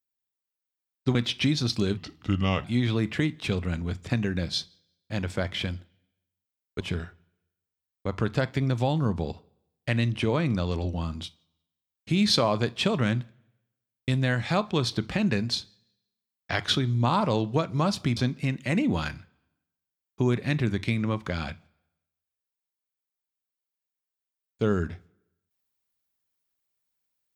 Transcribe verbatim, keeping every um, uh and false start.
The which Jesus lived did not usually treat children with tenderness and affection, butcher, but protecting the vulnerable and enjoying the little ones. He saw that children, in their helpless dependence, actually model what must be in, in anyone who would enter the kingdom of God. Third,